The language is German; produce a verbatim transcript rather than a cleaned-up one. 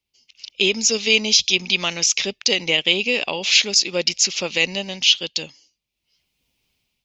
Ebenso wenig geben die Manuskripte in der Regel Aufschluss über die zu verwendenden Schritte.